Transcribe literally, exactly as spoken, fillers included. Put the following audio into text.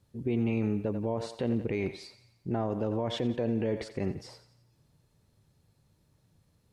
We named the Boston Braves, now the Washington Redskins.